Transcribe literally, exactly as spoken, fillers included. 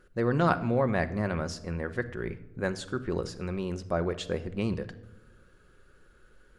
They were not more magnanimous in their victory than scrupulous in the means by which they had gained it.